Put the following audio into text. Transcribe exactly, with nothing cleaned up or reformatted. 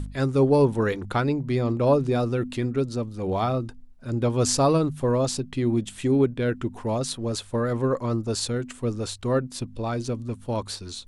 and the wolverine cunning beyond all the other kindreds of the wild, and of a sullen ferocity which few would dare to cross, was forever on the search for the stored supplies of the foxes.